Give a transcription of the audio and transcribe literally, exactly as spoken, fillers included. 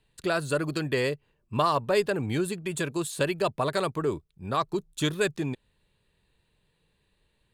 Class జరుగుతుంటే మా అబ్బాయి తన మ్యూజిక్ టీచర్కు సరిగ్గా పలకనప్పుడు నాకు చిర్రెత్తింది.